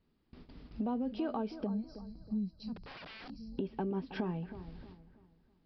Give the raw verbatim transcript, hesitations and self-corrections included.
Barbecue oysters is a must try.